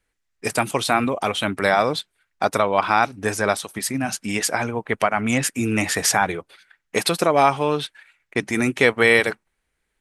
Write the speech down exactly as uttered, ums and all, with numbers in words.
están forzando a los empleados a trabajar desde las oficinas y es algo que para mí es innecesario. Estos trabajos que tienen que ver